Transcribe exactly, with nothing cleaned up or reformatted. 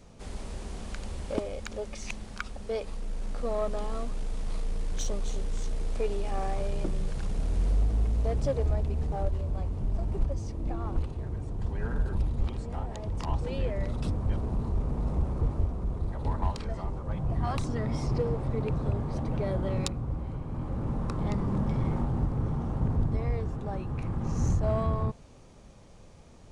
It looks a bit cool now, since it's pretty high, and that's it, it might be cloudy, and like, look at the sky. Yeah, it's clearer, blue sky. Yeah, it's awesome. Clear. Yep. Got more houses on the right. The houses are still pretty close together, and there's like so